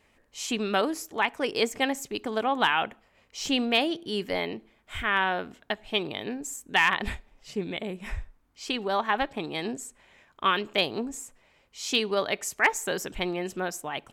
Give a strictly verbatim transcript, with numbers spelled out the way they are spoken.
She most likely is going to speak a little loud. She may even have opinions that she may, she will have opinions on things. She will express those opinions most likely.